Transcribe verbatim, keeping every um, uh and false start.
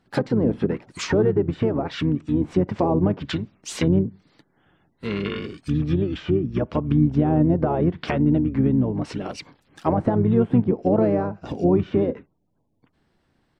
kaçınıyor sürekli. Şöyle de bir şey var. Şimdi inisiyatif almak için senin e, ilgili işi yapabileceğine dair kendine bir güvenin olması lazım. Ama sen biliyorsun ki oraya, o işe